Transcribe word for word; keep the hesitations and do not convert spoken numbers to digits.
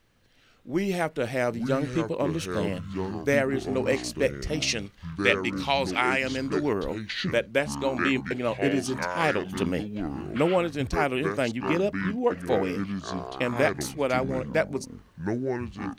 We have to have we young have people understand young there people is no expectation that because no I am in the world, that that's going to be, you know, it is entitled to me. No one is entitled to anything. You get up, you work for it. And that's what I want. That was. No one is entitled.